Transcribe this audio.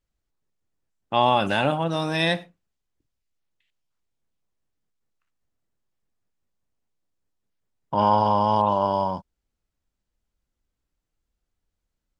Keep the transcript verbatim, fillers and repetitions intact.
ああ、なるほどね。ああ、